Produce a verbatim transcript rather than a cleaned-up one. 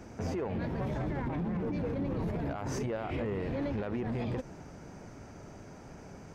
hacia eh, la Virgen que